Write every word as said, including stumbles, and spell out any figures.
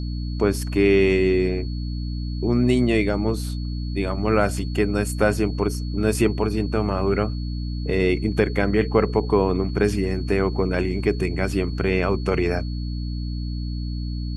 pues que un niño, digamos, digámoslo así, que no está cien por ciento, no es cien por ciento maduro, eh, intercambie el cuerpo con un presidente o con alguien que tenga siempre autoridad.